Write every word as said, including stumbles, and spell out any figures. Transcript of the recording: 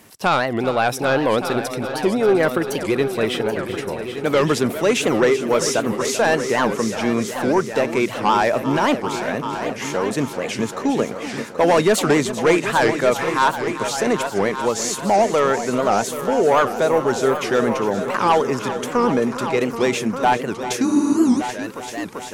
time in the last nine months in its continuing effort to get inflation under control. November's inflation rate was seven percent, down from June's four-decade high of nine percent, which shows inflation is cooling. But while yesterday's rate hike of half a percentage point was smaller than the last four, Federal Reserve Chairman Jerome Powell is determined to get inflation back to two percent.